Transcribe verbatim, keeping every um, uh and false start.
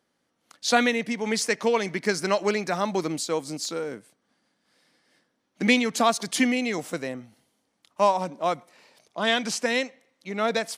So many people miss their calling because they're not willing to humble themselves and serve. The menial tasks are too menial for them. Oh, I, I understand, you know, that's